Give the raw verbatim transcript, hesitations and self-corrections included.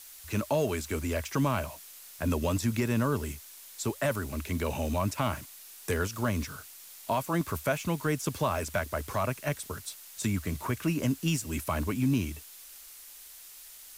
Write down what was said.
can always go the extra mile, and the ones who get in early so everyone can go home on time. There's Grainger, offering professional-grade supplies backed by product experts so you can quickly and easily find what you need.